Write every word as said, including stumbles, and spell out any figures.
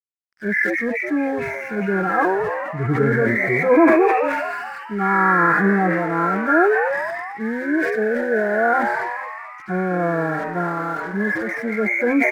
Instituto Federal do Rio Grande do Sul, na minha varanda, e ele é, é da Administrativa São